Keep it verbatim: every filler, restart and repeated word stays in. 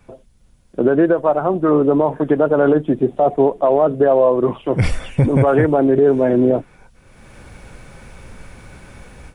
د دې لپاره هم جوړ زما خو چې دا کله چې تاسو आवाज بیا واورو نو باغې باندې ډیر مهمه